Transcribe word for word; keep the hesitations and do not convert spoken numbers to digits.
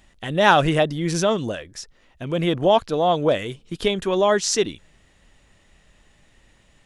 and now he had to use his own legs, and when he had walked a long way, he came to a large city.